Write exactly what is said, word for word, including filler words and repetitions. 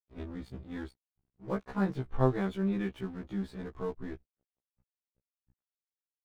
in recent years. What kinds of programs are needed to reduce inappropriate